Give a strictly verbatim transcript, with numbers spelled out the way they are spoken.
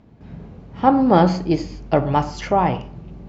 Hummus IS A must Try